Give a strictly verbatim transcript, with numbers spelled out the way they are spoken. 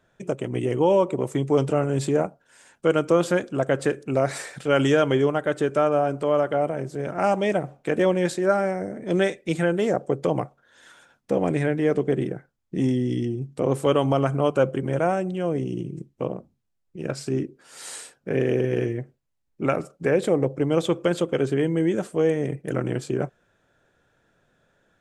que me llegó, que por fin pude entrar a la universidad. Pero entonces la, cache- la realidad me dio una cachetada en toda la cara y dice, ah, mira, quería universidad en en ingeniería, pues toma, toma la ingeniería tú querías. Y todos fueron malas notas el primer año y, todo, y así. Eh, la- de hecho, los primeros suspensos que recibí en mi vida fue en la universidad.